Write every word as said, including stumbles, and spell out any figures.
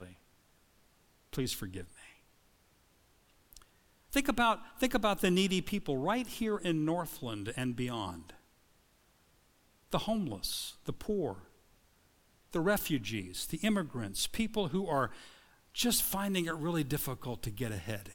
Please forgive me. Think about, think about the needy people right here in Northland and beyond. The homeless, the poor, the refugees, the immigrants, people who are just finding it really difficult to get ahead.